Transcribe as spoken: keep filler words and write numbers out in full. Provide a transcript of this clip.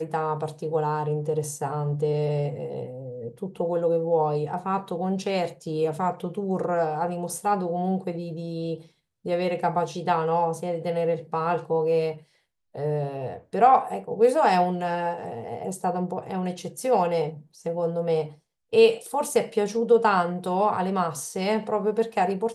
particolare, interessante, eh, tutto quello che vuoi. Ha fatto concerti, ha fatto tour, ha dimostrato comunque di, di- di avere capacità, no? Sia di tenere il palco che... eh, però ecco, questo è un, eh, è stata un po', è un'eccezione, secondo me. E forse è piaciuto tanto alle masse proprio perché ha riportato